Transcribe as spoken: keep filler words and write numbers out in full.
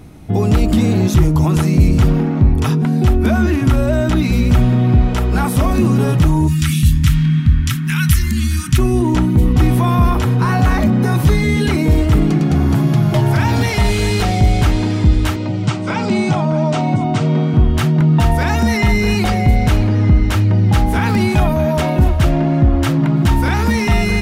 Oniki je konzi, baby baby, now so you the do, nothing you do before. I like the feeling, Femi, Femi oh, Femi, Femi oh, Femi.